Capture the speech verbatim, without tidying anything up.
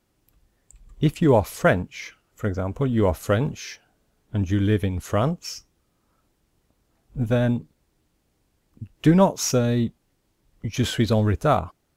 If you are French, for example, you are French and you live in France, then do not say je suis en retard.